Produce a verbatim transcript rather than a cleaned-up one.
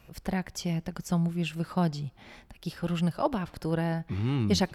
w trakcie tego, co mówisz, wychodzi. Takich różnych obaw, które, mm, wiesz, jak